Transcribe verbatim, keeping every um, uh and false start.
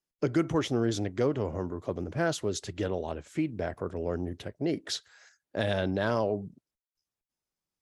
a good portion of the reason to go to a homebrew club in the past was to get a lot of feedback or to learn new techniques. And now